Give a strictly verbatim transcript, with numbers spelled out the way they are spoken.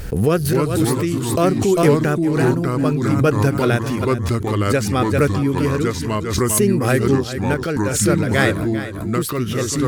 वज्र कुस्ती अर्को एउटा पुरानो पंक्तिबद्ध कला थियो जसमा प्रतियोगीहरू सिंह भएको नकल डस्टर लगाएर